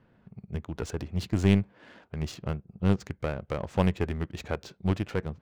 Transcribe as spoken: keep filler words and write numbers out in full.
Ne, gut, das hätte ich nicht gesehen. Wenn ich, ne, es gibt bei, bei Auphonic ja die Möglichkeit, Multitrack